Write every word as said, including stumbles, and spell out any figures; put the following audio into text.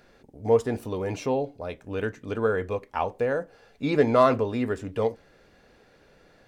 most influential like liter- literary book out there. Even non-believers who don't